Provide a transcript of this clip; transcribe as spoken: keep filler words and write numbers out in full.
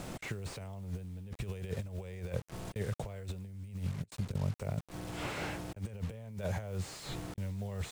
hear a sound and then manipulate it in a way that it acquires a new meaning or something like that. And then a band that has, you know, more